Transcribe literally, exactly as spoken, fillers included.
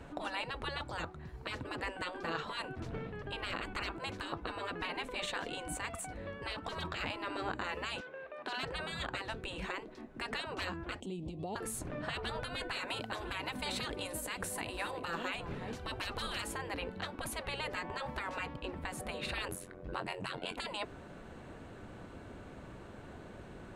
kulay na bulaklak at magandang dahon. Ina-attract nito ang mga beneficial insects na kumakain ng mga anay, tulad ng mga alopihan, gagamba at ladybugs. Habang dumadami ang beneficial insects sa iyong bahay, mababawasan na rin ang posibilidad ng termite infestations. Magandang itanim